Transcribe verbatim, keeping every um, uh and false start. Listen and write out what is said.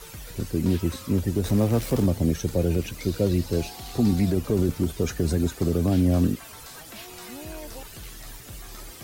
To nie, nie tylko sama platforma, tam jeszcze parę rzeczy przy okazji też. Punkt widokowy plus troszkę zagospodarowania.